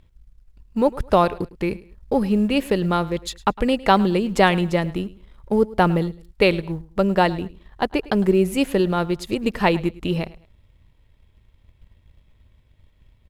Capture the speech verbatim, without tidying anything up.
ਮੁੱਖ ਤੌਰ ਉੱਤੇ ਉਹ ਹਿੰਦੀ ਫਿਲਮਾਂ ਵਿੱਚ ਆਪਣੇ ਕੰਮ ਲਈ ਜਾਣੀ ਜਾਂਦੀ, ਉਹ ਤਮਿਲ, ਤੇਲਗੂ, ਬੰਗਾਲੀ ਅਤੇ ਅੰਗਰੇਜ਼ੀ ਫਿਲਮਾਂ ਵਿੱਚ ਵੀ ਦਿਖਾਈ ਦਿੱਤੀ ਹੈ।